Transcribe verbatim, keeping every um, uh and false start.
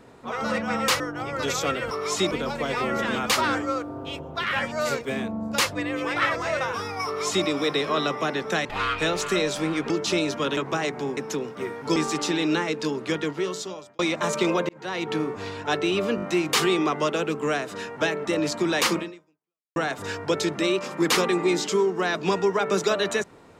I'm just trying to see what that white boy is not see the way they all about the tight. Hell stairs when you boot chains, but the Bible it too. Go is the chilling night, dude. You're the real source. Boy, you're asking what did I do? I didn't even daydream about autograph. Back then in school I couldn't even graph. But today we're plotting wins through rap. Mumble rappers got a test.